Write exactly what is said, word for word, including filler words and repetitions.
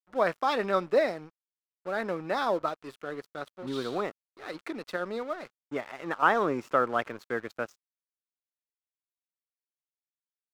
Boy, if I'd have known then what I know now about the Asparagus Festival... You would have went. Yeah, you couldn't have tear me away. Yeah, and I only started liking Asparagus Fest